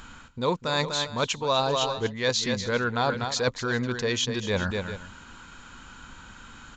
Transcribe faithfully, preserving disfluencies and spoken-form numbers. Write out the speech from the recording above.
No thanks, much obliged, but guess you'd better not accept her invitation to dinner.